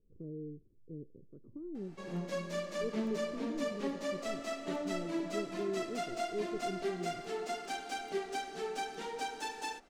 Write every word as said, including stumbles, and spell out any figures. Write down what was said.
plays in, for clients, it's the same as what it is, because where is it? Is it in